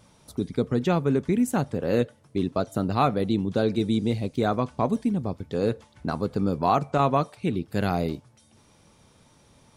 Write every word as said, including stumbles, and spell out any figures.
සංස්කෘතික ප්‍රජාවල පිරිස අතර විල්පත් සඳහා වැඩි මුදල් ගෙවීමේ හැකියාවක් පවතින බවට නවතම වාර්තාවක් හෙළි කරයි.